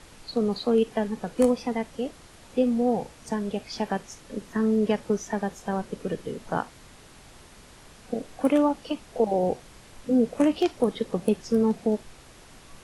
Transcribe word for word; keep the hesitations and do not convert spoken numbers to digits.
その、そういったなんか描写だけでも残虐さが、残虐さが伝わってくるというか、これは結構、うん、これ結構ちょっと別の方